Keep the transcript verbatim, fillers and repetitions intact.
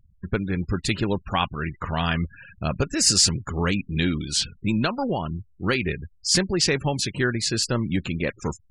happened in particular property crime. Uh, but this is some great news. The number one rated Simply Safe home security system you can get for